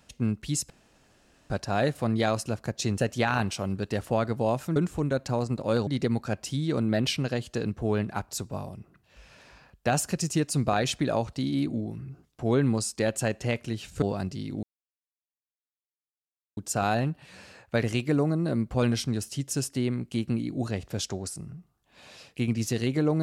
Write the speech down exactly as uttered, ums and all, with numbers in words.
Peace-Partei von Jaroslaw Kaczynski. Seit Jahren schon wird der vorgeworfen, fünfhunderttausend Euro die Demokratie und Menschenrechte in Polen abzubauen. Das kritisiert zum Beispiel auch die E U. Polen muss derzeit täglich für an die E U zahlen, weil Regelungen im polnischen Justizsystem gegen E U-Recht verstoßen. Gegen diese Regelungen